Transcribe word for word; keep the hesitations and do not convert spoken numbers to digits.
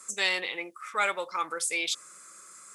It's been an incredible conversation.